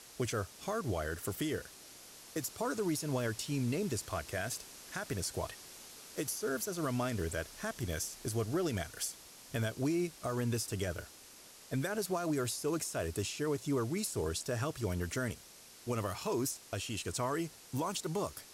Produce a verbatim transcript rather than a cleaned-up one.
which are hardwired for fear. It's part of the reason why our team named this podcast Happiness Squad. It serves as a reminder that happiness is what really matters, and that we are in this together. And that is why we are so excited to share with you a resource to help you on your journey. One of our hosts, Ashish Khatari, launched a book